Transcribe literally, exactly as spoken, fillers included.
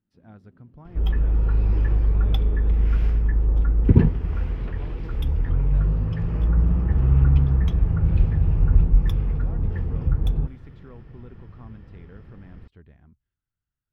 As a compliance test. twenty-six-year-old political commentator from Amsterdam